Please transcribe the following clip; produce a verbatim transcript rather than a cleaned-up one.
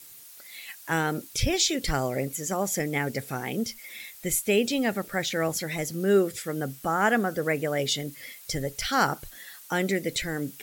Um, tissue tolerance is also now defined. The staging of a pressure ulcer has moved from the bottom of the regulation to the top under the term